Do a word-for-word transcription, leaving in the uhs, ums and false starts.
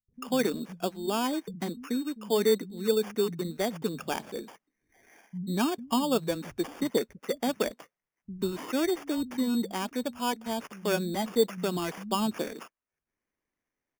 recordings of live and pre-recorded real estate investing classes. Not all of them specific to Everett. Be sure to stay tuned after the podcast for a message from our sponsors.